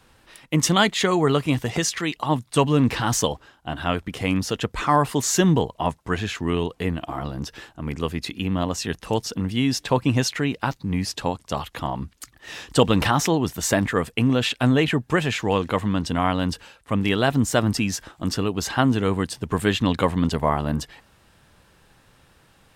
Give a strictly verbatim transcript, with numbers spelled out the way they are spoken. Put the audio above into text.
In tonight's show, we're looking at the history of Dublin Castle and how it became such a powerful symbol of British rule in Ireland. And we'd love you to email us your thoughts and views, talkinghistory at newstalk dot com. Dublin Castle was the centre of English and later British royal government in Ireland from the eleven seventies until it was handed over to the Provisional Government of Ireland